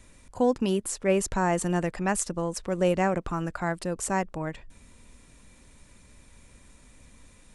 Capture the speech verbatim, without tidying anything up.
Cold meats, raised pies, and other comestibles were laid out upon the carved oak sideboard.